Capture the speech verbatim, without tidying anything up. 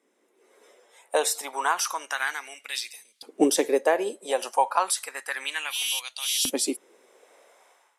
Els tribunals comptaran amb un president, un secretari i els vocals que determinen la convocatòria específica.